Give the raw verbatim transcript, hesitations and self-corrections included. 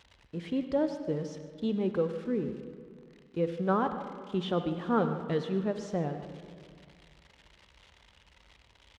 If he does this, he may go free. If not, he shall be hung as you have said."